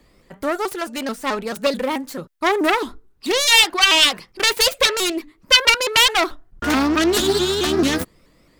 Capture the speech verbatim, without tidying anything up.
a todos los dinosaurios del rancho. ¡Oh, no! ¡Giagwag! ¡Resiste, Min! ¡Toma mi mano! ¡Toma, niña!